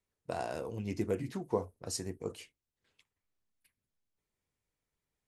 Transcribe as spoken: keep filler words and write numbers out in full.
bah, on n'y était pas du tout, quoi, à cette époque.